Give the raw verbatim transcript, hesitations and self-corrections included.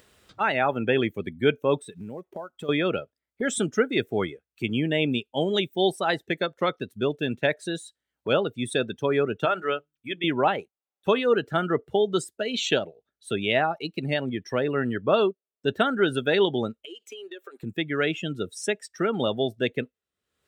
Hi, Alvin Bailey for the good folks at North Park Toyota. Here's some trivia for you. Can you name the only full-size pickup truck that's built in Texas? Well, if you said the Toyota Tundra, you'd be right. Toyota Tundra pulled the space shuttle. So yeah, it can handle your trailer and your boat. The Tundra is available in eighteen different configurations of six trim levels that can